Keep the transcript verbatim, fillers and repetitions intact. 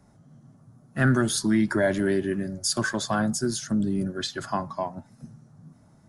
Ambrose Lee graduated in social sciences from the University of Hong Kong.